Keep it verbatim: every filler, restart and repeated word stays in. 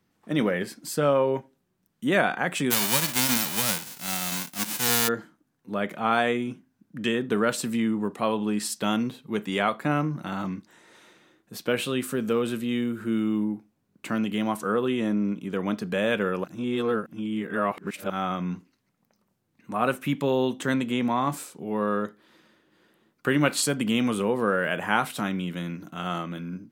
Anyways, so, yeah, actually, though, what a game that was. Um, I'm sure, like I did, the rest of you were probably stunned with the outcome, um, especially for those of you who turned the game off early and either went to bed or heal or heal. Um, a lot of people turned the game off or pretty much said the game was over at halftime even, um, and